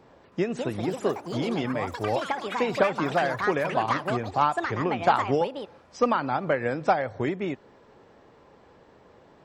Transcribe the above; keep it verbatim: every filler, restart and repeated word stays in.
因此疑似移民美国。这消息在互联网引发评论炸锅。司马南本人在回避